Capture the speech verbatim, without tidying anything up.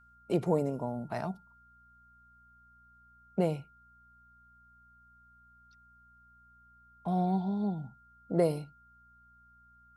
보이는 건가요? 네. 어, 네.